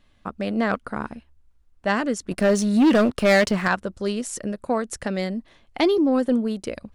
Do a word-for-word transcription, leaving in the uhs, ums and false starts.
Bob made an outcry. That is because you don't care to have the police and the courts come in any more than we do.